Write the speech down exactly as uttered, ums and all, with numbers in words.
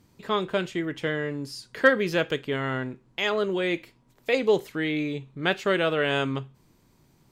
Kong Country Returns, Kirby's Epic Yarn, Alan Wake, Fable three, Metroid Other M,